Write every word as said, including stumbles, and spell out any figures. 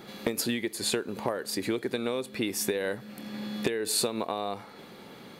until you get to certain parts. If you look at the nose piece there, there's some uh,